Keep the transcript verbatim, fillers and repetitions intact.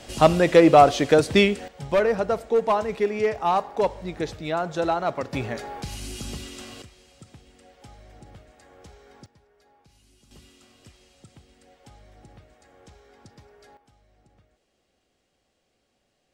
हमने कई बार शिकस्त दी। बड़े हदफ को पाने के लिए आपको अपनी कश्तियां जलाना पड़ती हैं।